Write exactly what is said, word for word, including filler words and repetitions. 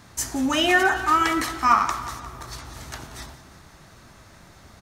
square on top.